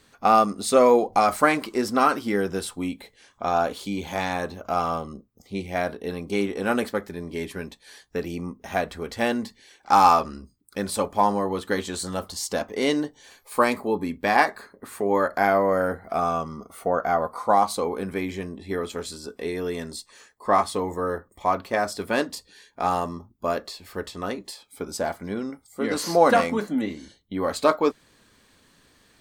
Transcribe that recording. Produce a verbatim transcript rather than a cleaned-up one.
Um, so uh, Frank is not here this week. Uh, he had um, he had an engage an unexpected engagement that he had to attend, um, and so Palmer was gracious enough to step in. Frank will be back for our um, for our crossover Invasion Heroes versus Aliens crossover podcast event. Um, but for tonight, for this afternoon, for You're this morning, stuck with me. You are stuck with.